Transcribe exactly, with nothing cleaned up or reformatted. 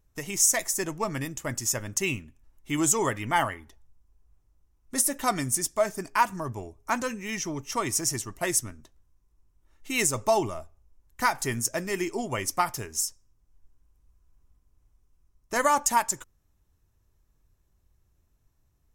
that he sexted a woman in twenty seventeen. He was already married. Mister Cummins is both an admirable and unusual choice as his replacement. He is a bowler. Captains are nearly always batters. There are tactical